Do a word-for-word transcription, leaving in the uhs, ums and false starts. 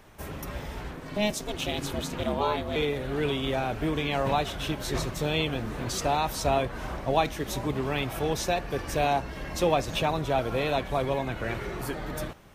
Yeah, it's a good chance for us to get away. We're really uh, building our relationships as a team and, and staff, so away trips are good to reinforce that, but uh, it's always a challenge over there. They play well on that ground. Is it